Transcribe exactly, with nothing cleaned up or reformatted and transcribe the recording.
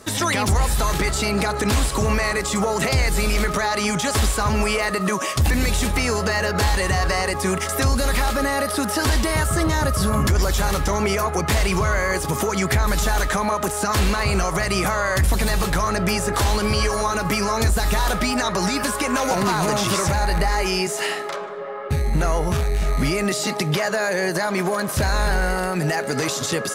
Got world-star bitchin', got the new school mad at you old heads. Ain't even proud of you just for something we had to do. If it makes you feel better about it, have attitude. Still gonna cop an attitude till the day I sing out of tune. Good luck trying to throw me off with petty words. Before you come and try to come up with something I ain't already heard. Fucking never gonna be, so calling me you wanna be. Long as I gotta be, not believe it's get no apologies. Only one for the ride or dies. No, we in this shit together. Tell me one time, and that relationship is